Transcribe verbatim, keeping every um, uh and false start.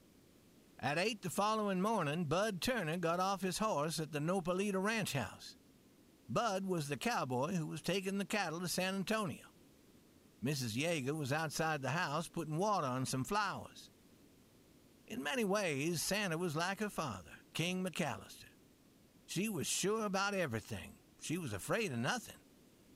At eight the following morning, Bud Turner got off his horse at the Nopalito Ranch House. Bud was the cowboy who was taking the cattle to San Antonio. Missus Yeager was outside the house putting water on some flowers. In many ways, Santa was like her father, King McAllister. She was sure about everything. She was afraid of nothing.